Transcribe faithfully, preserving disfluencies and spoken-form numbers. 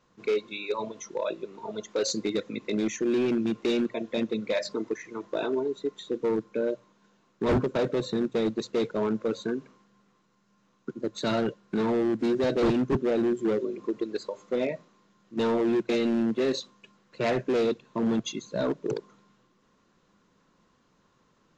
kg, how much volume, how much percentage of methane. Usually in methane content in gas composition of biomass, it's about uh, one to five percent. I just take a one percent. That's all. Now these are the input values you are going to put in the software. Now you can just calculate how much is the output.